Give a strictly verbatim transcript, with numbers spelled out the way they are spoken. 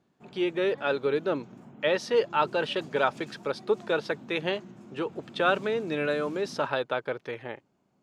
किए गए एल्गोरिदम ऐसे आकर्षक ग्राफिक्स प्रस्तुत कर सकते हैं जो उपचार में निर्णयों में सहायता करते हैं।